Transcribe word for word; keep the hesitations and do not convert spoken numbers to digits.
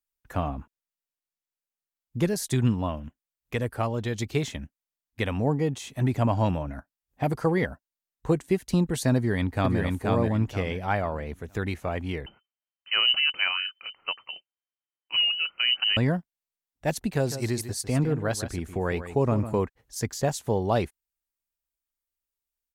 com. Get a student loan, get a college education, get a mortgage, and become a homeowner. Have a career. Put fifteen percent of your income in a four oh one k I R A for thirty-five years. That's because it is the standard recipe for a quote-unquote successful life.